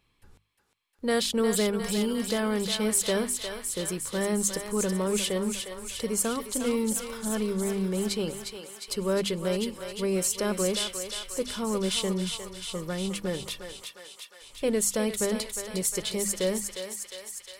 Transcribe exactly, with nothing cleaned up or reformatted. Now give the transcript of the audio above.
Nationals M P Darren Chester says he plans to put a motion to this afternoon's party room meeting to urgently re-establish the coalition arrangement. In a statement, Mister Chester